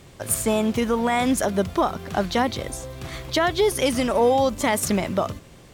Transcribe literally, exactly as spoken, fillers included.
sin through the lens of the book of Judges. Judges is an Old Testament book.